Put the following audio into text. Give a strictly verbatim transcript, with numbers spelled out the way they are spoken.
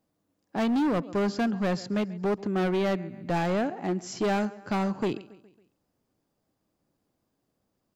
I knew a person who has met both Maria Dyer and Sia Kah Hui.